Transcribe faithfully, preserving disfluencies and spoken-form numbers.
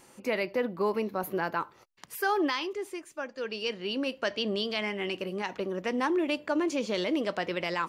Director Kovind Vasantha தான். So ninety six படத்துடைய remake பற்றி நீங்கள் என்ன நினைக்கிறீங்க அப்படிங்கிறத நம்மளுடைய கமெண்ட் செக்ஷனில் நீங்கள் பதிவிடலாம்.